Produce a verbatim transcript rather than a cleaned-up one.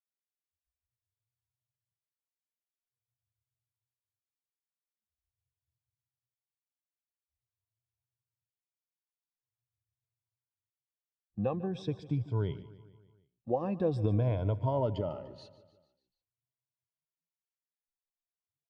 Number sixty-three. Why does the man apologize?